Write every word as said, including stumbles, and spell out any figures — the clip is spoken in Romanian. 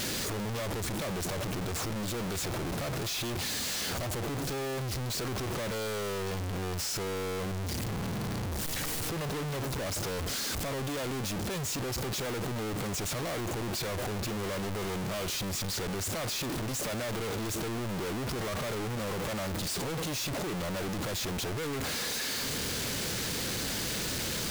România a profitat de statutul de furnizor de securitate și a făcut niște lucruri care să pună pe lumină proastă. Parodia legii pensiile speciale, cumulul pensie salariu, corupția continuă la nivel înalt și instituțiile de stat și lista neagră este lungă. Lucruri la care Uniunea Europeană a închis ochii și culmea, ne-a ridicat și M C V-ul.